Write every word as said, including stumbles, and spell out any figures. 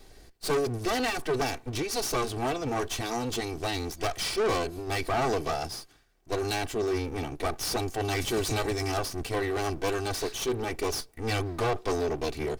So then after that, Jesus says one of the more challenging things that should make all of us that are naturally, you know, got sinful natures and everything else and carry around bitterness, it should make us, you know, gulp a little bit here.